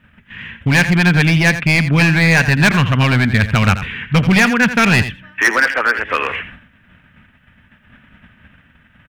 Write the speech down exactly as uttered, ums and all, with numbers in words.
Julián Jiménez Velilla, que vuelve a atendernos amablemente a esta hora. Don Julián, buenas tardes. Sí, buenas tardes a todos.